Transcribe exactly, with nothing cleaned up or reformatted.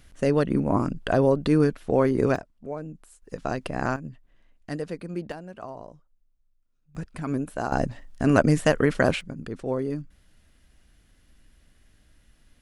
Say what you want. I will do it for you at once if I can, and if it can be done at all. But come inside and let me set refreshment before you.